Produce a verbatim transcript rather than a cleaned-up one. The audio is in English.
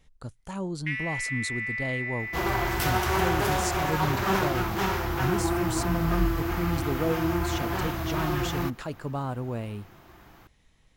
a thousand blossoms with the day woke, and flowers scattered into clay, and this from summer month that brings the rose shall take Jamshid and Kaikobad away.